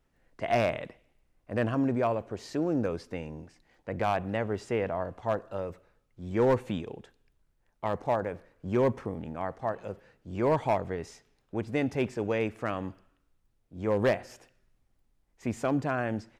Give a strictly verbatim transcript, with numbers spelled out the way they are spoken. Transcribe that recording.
to add? And then how many of y'all are pursuing those things that God never said are a part of your field, are a part of your pruning, are a part of your harvest, which then takes away from your rest? See, sometimes